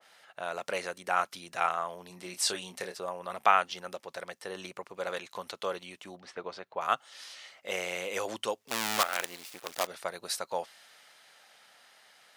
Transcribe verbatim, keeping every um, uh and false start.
eh, la presa di dati da un indirizzo internet, da una pagina da poter mettere lì proprio per avere il contatore di YouTube, queste cose qua, e, e ho avuto un mare di difficoltà per fare questa cosa.